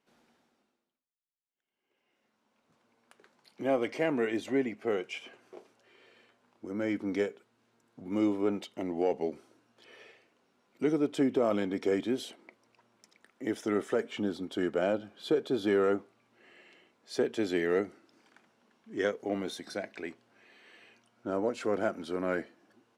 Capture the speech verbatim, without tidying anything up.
Now the camera is really perched. We may even get movement and wobble. Look at the two dial indicators. If the reflection isn't too bad, set to zero, set to zero. Yeah, almost exactly. Now watch what happens when I